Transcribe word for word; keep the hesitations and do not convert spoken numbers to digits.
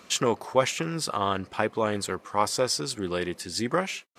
Additional questions on pipelines or processes related to ZBrush?